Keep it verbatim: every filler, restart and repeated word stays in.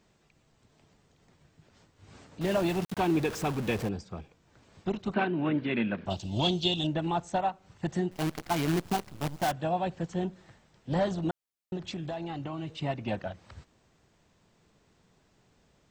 ሌላው የብርቱካን ሚደቅሳ ጉዳይ ተነስቷል ብርቱካን ወንጀል የለባትም ወንጀል እንደማትሰራ ፍትህን ጠንቅቃ የምታውቅ በፍትህ አደባባይ ፍትህን ለህዝብ ምችል ዳኛ እንደሆነች ያድግ ያቃል